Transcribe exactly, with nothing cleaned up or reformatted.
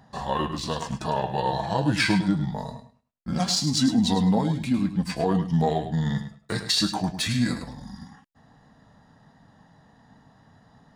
Halbe Sachen-Kaba habe ich schon immer. Lassen Sie unseren neugierigen Freund morgen exekutieren.